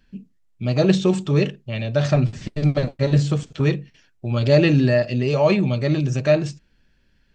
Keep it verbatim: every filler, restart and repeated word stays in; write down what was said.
مجال السوفت وير، يعني ادخل في مجال السوفت وير ومجال الاي اي ومجال الذكاء